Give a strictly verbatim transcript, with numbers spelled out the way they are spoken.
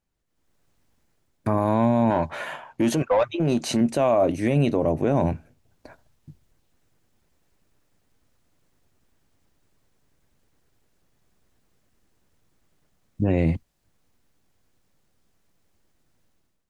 아, 요즘 러닝이 진짜 유행이더라고요. 네.